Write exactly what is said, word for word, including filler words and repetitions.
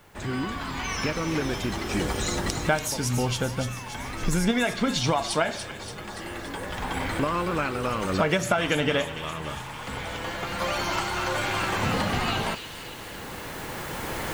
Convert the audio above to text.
Two, get unlimited juice. That's just bullshit then. Because it's gonna be like Twitch drops, right? La, la, la, la, la, la. So I guess now you're gonna get it.